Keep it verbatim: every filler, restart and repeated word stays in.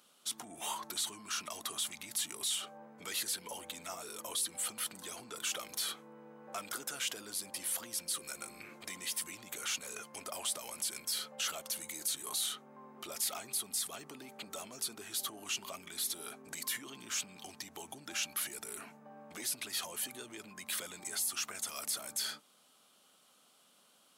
Das Buch des römischen Autors Vegetius, welches im Original aus dem fünften Jahrhundert stammt. An dritter Stelle sind die Friesen zu nennen, die nicht weniger schnell und ausdauernd sind, schreibt Vegetius. Platz eins und zwei belegten damals in der historischen Rangliste die thüringischen und die burgundischen Pferde. Wesentlich häufiger werden die Quellen erst zu späterer Zeit.